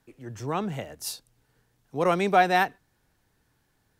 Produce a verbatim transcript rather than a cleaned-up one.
your drum heads. What do I mean by that?